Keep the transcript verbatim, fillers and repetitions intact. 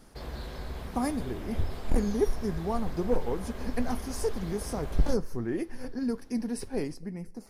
Finally, he lifted one of the boards and after setting it aside carefully, looked into the space beneath the floor.